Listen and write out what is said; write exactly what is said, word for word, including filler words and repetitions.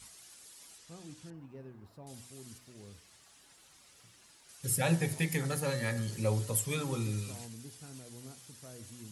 Why don't we turn together to Psalm forty-four? بس هل تفتكر مثلا يعني لو التصوير وال Psalm, and this time I will not surprise you.